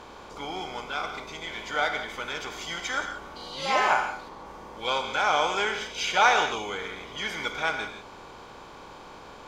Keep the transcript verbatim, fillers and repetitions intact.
School will now continue to drag on your financial future? Yeah! Well, now there's Child Away, using the patented